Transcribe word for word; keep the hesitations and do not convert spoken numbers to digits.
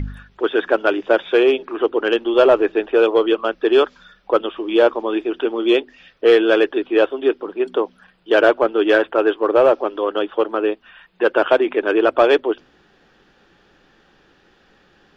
pues escandalizarse e incluso poner en duda la decencia del gobierno anterior, cuando subía, como dice usted muy bien, eh, la electricidad un diez por ciento. Y ahora, cuando ya está desbordada, cuando no hay forma de, de atajar y que nadie la pague, pues